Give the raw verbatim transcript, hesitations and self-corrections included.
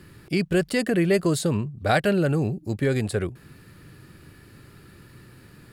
ఈ ప్రత్యేక రిలే కోసం బ్యాటన్లను ఉపయోగించరు.